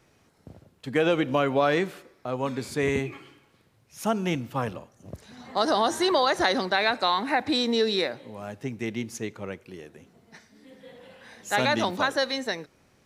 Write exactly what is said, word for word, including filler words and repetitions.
Together with my wife, I want to say, 新年快樂。我同我師母一齊同大家講 Happy New Year。Well, I think they didn't say correctly. I think. 大家同 Pastor Vincent